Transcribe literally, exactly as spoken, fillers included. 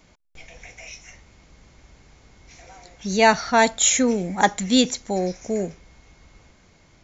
я хочу ответь пауку